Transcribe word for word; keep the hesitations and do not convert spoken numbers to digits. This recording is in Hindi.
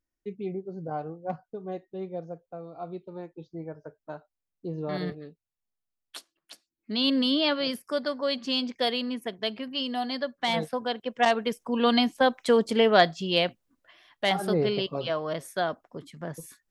इस पीढ़ी को सुधारूंगा तो मैं इतना ही कर सकता हूँ, अभी तो मैं कुछ नहीं कर सकता इस बारे हम्म। में। नहीं नहीं, अब इसको तो कोई चेंज कर ही नहीं सकता, क्योंकि इन्होंने तो पैसों करके, प्राइवेट स्कूलों ने सब चोचलेबाजी है, पैसों अरे के लिए बहुत, किया हुआ है सब कुछ बस।